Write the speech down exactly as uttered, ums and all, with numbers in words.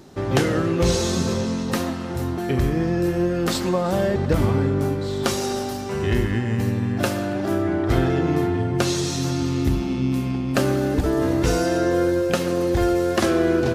Your love is like diamonds in